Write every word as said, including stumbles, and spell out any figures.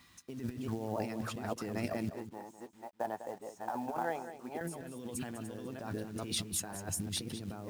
individual and collective and benefits. And I'm wondering, we can spend a little time on the documentation side and thinking about